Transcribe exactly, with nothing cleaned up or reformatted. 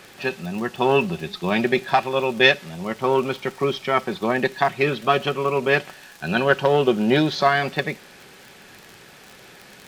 And then we're told that it's going to be cut a little bit, and then we're told Mister Khrushchev is going to cut his budget a little bit, and then we're told of new scientific